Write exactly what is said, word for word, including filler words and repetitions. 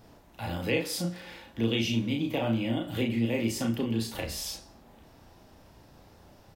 A l'inverse, le régime méditerranéen réduirait les symptômes de stress.